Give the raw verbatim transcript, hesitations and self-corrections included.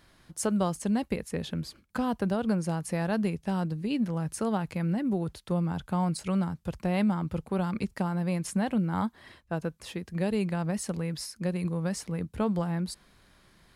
Tas atbalsts ir nepieciešams. Kā tad organizācijā radīt tādu vidi, lai cilvēkiem nebūtu tomēr kauns runāt par tēmām, par kurām it kā neviens nerunā, tātad šī garīgā veselības, garīgo veselību problēmas?